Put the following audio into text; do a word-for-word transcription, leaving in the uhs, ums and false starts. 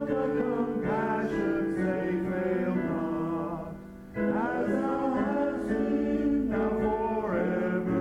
Compassion say fail not, as thou hast seen now forever.